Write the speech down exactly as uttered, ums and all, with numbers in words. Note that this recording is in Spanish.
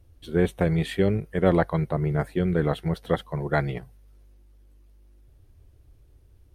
de esta emisión era la contaminación de las muestras con uranio.